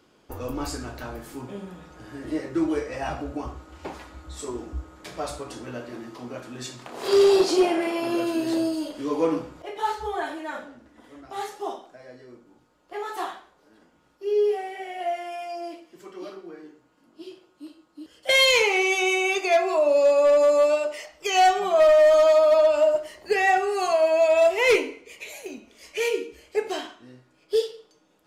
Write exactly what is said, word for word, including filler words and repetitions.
Master Natale food. Yeah, do we have one. So, passport to Wella then, congratulations. Congratulations. You are going to? A passport, passport. A matter. Yeah. You photo away. Hey, get wo, get wo, get wo. Hey, hey, hey, hey, pa.